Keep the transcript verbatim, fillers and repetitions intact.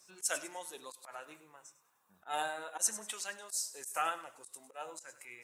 salimos de los paradigmas. Uh, hace muchos años estaban acostumbrados a que